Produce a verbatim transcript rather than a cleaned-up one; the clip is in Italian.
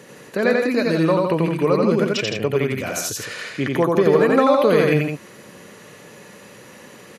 elettrica dell'otto virgola due per cento per il gas. Il colpevole è noto e